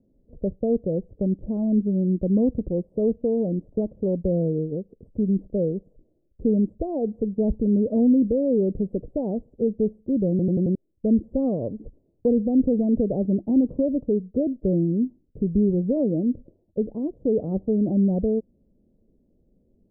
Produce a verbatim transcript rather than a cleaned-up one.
the focus from challenging the multiple social and structural barriers students face to instead suggesting the only barrier to success is the student themselves. What is then presented as an unequivocally good thing to be resilient is actually offering another